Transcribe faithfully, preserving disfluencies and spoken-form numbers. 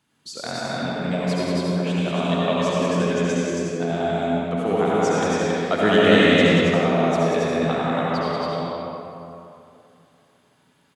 Um, again, this was a question that I asked um, beforehand, so I've really gained